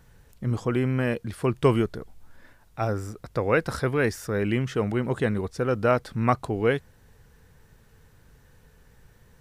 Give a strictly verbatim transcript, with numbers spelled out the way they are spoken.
הם יכולים לפעול טוב יותר. אז אתה רואה את החבר'ה הישראלים שאומרים, אוקיי, אני רוצה לדעת מה קורה.